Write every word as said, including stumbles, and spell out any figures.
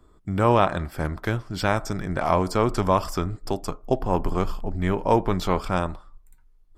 Noah en Femke zaten in de auto te wachten tot de ophaalbrug opnieuw open zou gaan.